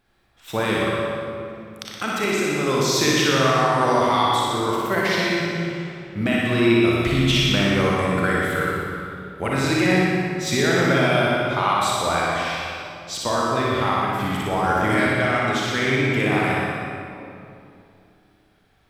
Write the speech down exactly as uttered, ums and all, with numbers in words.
Flavor. I'm tasting a little Citra Amarillo hops with a refreshing medley of peach, mango, and grapefruit. What is it again? Sierra Nevada Hop Splash. Sparkling hop infused water. If you haven't got on this train, get on it.